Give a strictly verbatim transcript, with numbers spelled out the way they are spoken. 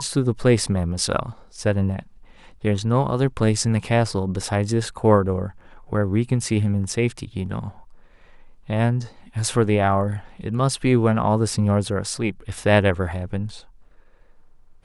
to the place, mademoiselle," said Annette. "There is no other place in the castle besides this corridor where we can see him in safety, you know. And as for the hour, it must be when all the signors are asleep, if that ever happens."